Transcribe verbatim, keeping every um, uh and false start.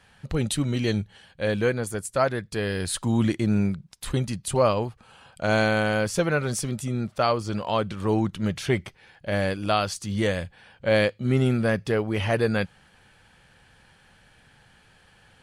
one point two million uh, learners that started uh, school in twenty twelve. Uh, seven hundred seventeen thousand odd wrote matric uh, last year, uh, meaning that uh, we had an